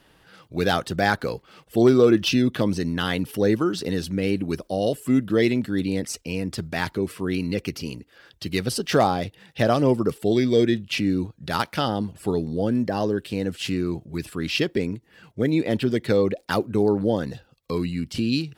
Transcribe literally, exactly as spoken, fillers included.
Without tobacco, Fully Loaded Chew comes in nine flavors and is made with all food-grade ingredients and tobacco-free nicotine. To give us a try, head on over to fully loaded chew dot com for a one dollar can of chew with free shipping when you enter the code outdoor one, O U T